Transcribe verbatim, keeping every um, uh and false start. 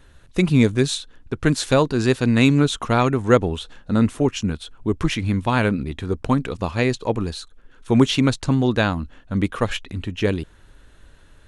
Thinking of this, the prince felt as if a nameless crowd of rebels and unfortunates were pushing him violently to the point of the highest obelisk, from which he must tumble down and be crushed into jelly.